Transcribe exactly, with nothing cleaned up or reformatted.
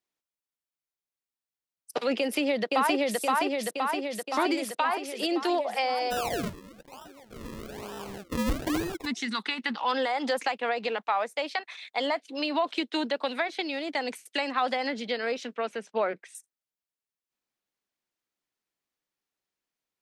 So we can see here the pipes, see here the pipes, here the pipes, here the pipes, these pipes into a which is located on land, just like a regular power station. And let me walk you to the conversion unit and explain how the energy generation process works.